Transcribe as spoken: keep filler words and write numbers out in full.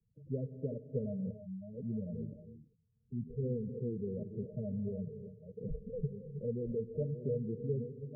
Just got from, uh, you know, return cable at the time, yeah. And then the function,